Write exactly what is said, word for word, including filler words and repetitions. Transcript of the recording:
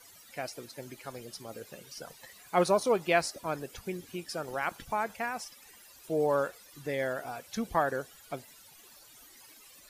podcast that was going to be coming and some other things. So I was also a guest on the Twin Peaks Unwrapped podcast for their uh, two-parter of